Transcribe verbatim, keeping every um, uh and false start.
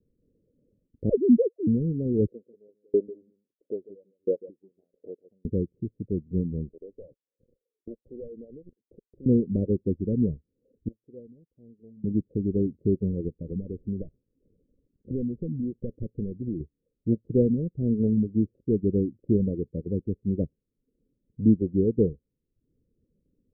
Nem na outra 칠십억 년 들어서 우크라이나는 폭풍을 막을 것이라며 우크라이나 항공무기 체계를 제공하겠다고 말했습니다. 그러면서 미국과 파트너들이 우크라이나 항공무기 수요제를 지원하겠다고 밝혔습니다. 미국에도